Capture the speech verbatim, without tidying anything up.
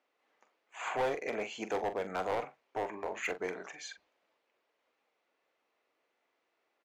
Fue elegido gobernador por los rebeldes.